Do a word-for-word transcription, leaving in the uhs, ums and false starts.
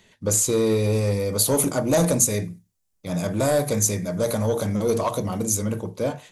بس بس هو في قبلها كان سايبني. يعني قبلها كان سايبني، قبلها كان هو كان ناوي يتعاقد مع نادي الزمالك وبتاع.